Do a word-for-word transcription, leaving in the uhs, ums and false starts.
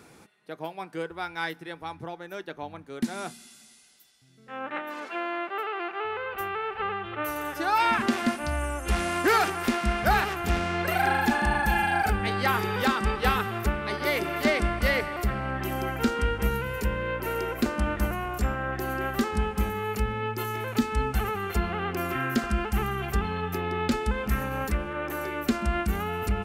เจ้าของวันเกิดว่าไงเตรียมความพร้อมไปเนอะเจ้าของวันเกิดเนอะเชื่อไอ้ยายายาไอ้เย่เย่เย่